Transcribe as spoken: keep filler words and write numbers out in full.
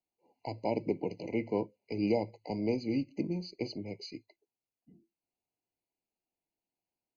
A part de Puerto Rico, el lloc amb més víctimes és Mèxic.